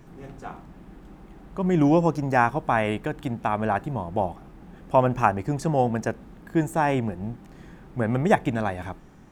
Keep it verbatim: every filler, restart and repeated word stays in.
เนื่องจากก็ไม่รู้ว่าพอกินยาเข้าไปก็กินตามเวลาที่หมอบอกพอมันผ่านไปครึ่งชั่วโมงมันจะขึ้นไส้เหมือนเหมือนมันไม่อยากกินอะไรอะครับ